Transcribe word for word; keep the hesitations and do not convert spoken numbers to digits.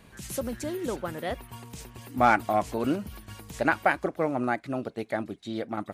សូមអញ្ជើញលោកវណ្ណរិទ្ធបានអរគុណគណៈបកគ្រប់គ្រងអំណាចក្នុងប្រទេសកម្ពុជាបាន